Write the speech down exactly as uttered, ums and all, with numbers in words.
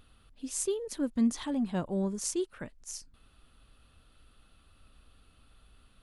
He seemed to have been telling her all the secrets.